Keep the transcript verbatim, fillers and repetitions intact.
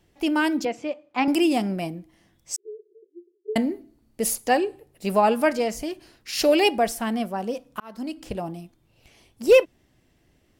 शक्तिमान जैसे angry young man, pistol, revolver जैसे शोले बरसाने वाले आधुनिक खिलौने। ये